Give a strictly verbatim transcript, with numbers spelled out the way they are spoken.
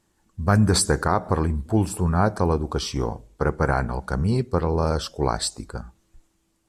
Van destacar per l'impuls donat a l'educació, preparant el camí per a l'escolàstica.